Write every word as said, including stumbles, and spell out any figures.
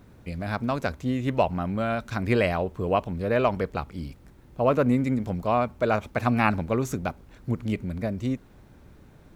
เห็นไหมครับนอกจากที่ที่บอกมาเมื่อครั้งที่แล้วเผื่อว่าผมจะได้ลองไปปรับอีกเพราะว่าตอนนี้จริงๆผมก็เวลาไปทำงานผมก็รู้สึกแบบหงุดหงิดเหมือนกันที่